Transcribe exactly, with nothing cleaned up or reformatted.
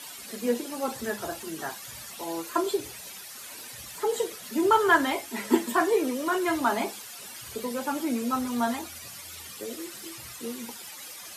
드디어 신고 버튼을 받았습니다. 어, 삼십, 삼십육만 만에? 삼십육만 명 만에? 구독자 삼십육만 명 만에?